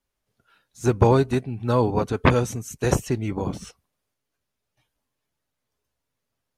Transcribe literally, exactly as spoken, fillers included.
The boy didn't know what a person's destiny was.